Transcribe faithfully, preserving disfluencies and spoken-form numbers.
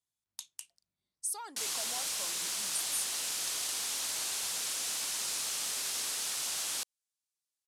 Sun dey comot from the east.